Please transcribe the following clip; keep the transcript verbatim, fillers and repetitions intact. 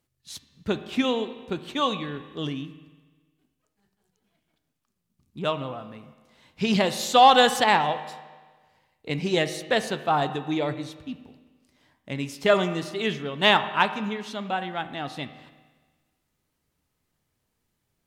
pecul- peculiarly, y'all know what I mean. He has sought us out, and he has specified that we are his people. And he's telling this to Israel. Now, I can hear somebody right now saying,